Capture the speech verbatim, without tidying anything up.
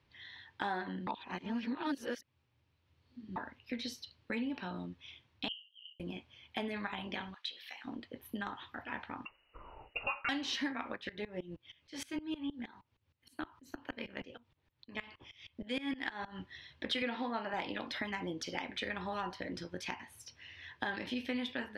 Um, I think nothing wrong with this. You're just reading a poem and it, and then writing down what you found. It's not hard, I promise. If you're unsure about what you're doing, just send me an email. It's not, it's not that big of a deal. Okay? Then, um, but you're going to hold on to that. You don't turn that in today, but you're going to hold on to it until the test. Um, if you finish both of